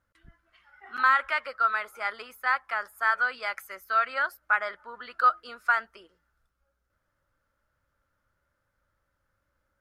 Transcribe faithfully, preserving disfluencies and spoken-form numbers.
Marca que comercializa calzado y accesorios para el público infantil.